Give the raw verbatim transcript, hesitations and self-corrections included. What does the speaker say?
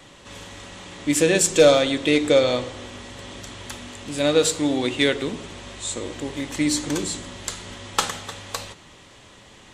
We suggest uh, you take uh, there's another screw over here too, so totally three screws.